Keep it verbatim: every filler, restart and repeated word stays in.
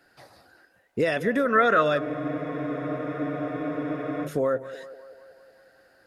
Yeah, if you're doing roto, I for